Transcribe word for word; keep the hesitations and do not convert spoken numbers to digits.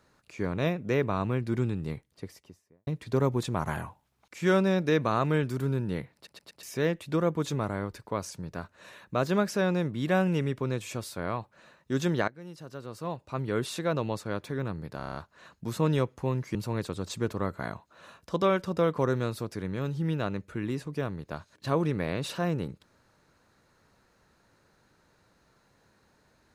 규현의 내 마음을 누르는 일, 잭스키스의 뒤돌아보지 말아요. 규현의 내 마음을 누르는 일, 잭스키스의 뒤돌아보지 말아요 듣고 왔습니다. 마지막 사연은 미랑님이 보내주셨어요. 요즘 야근이 잦아져서 밤 열 시가 넘어서야 퇴근합니다. 무선 이어폰 귀음성에 젖어 집에 돌아가요. 터덜터덜 걸으면서 들으면 힘이 나는 플리 소개합니다. 자우림의 샤이닝.